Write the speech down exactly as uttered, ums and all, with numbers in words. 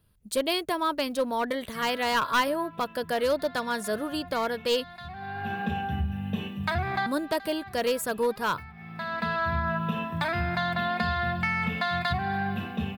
जॾहिं तव्हां पंहिंजो मॉडल ठाहे रहिया आहियो, पक करियो त तव्हां ज़रूरी तौर ते मुंतक़िल करे सघो था।